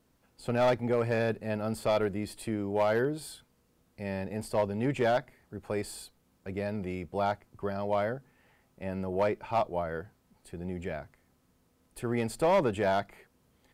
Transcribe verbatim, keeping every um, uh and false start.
So now I can go ahead and unsolder these two wires and install the new jack, replace again the black ground wire and the white hot wire to the new jack. To reinstall the jack,